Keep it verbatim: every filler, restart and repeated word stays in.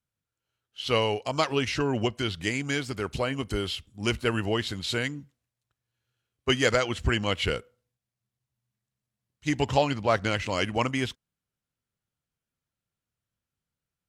So I'm not really sure what this game is that they're playing with this lift every voice and sing. But yeah, that was pretty much it. People calling me the Black National. I want to be as